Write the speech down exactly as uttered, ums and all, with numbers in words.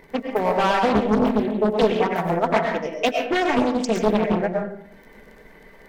പോവാതെ റിപ്പോർട്ട് ചെയ്യാൻ നമ്മൾ പഠിക്കുന്നത്. എപ്പോഴാണ് ഈ ചെടി നടുന്നത്?